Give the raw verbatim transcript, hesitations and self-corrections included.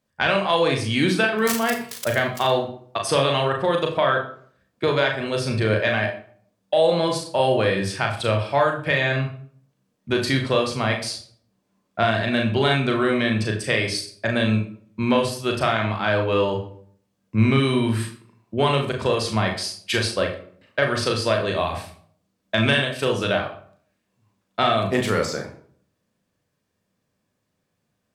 I don't always use that room mic. Like I'm, I'll, so then I'll record the part, go back and listen to it, and I almost always have to hard pan the two close mics, uh, and then blend the room in to taste. And then most of the time I will move one of the close mics just like ever so slightly off, and then it fills it out. Um, Interesting.